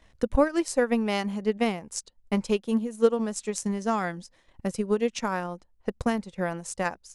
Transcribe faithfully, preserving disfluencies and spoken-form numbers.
The portly serving man had advanced, and taking his little mistress in his arms, as he would a child, had planted her on the steps.